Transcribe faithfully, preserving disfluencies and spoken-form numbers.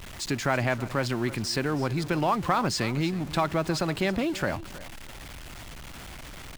to try to have the president reconsider what he's been long promising. He talked about this on the campaign trail.